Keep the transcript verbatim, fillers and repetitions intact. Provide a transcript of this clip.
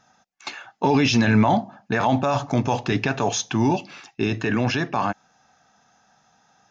Originellement, les remparts comportaient quatorze tours et étaient longés par un